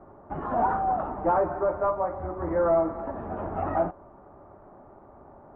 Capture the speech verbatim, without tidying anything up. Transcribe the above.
Guys dressed up like superheroes.